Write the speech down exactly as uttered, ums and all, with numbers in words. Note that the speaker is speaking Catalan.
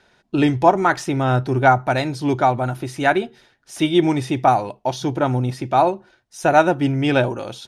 L'import màxim a atorgar per ens local beneficiari, sigui municipal o supramunicipal, serà de vint mil euros.